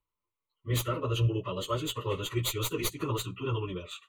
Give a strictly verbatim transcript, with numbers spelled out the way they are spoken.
Més tard va desenvolupar les bases per a la descripció estadística de l'estructura de l'univers.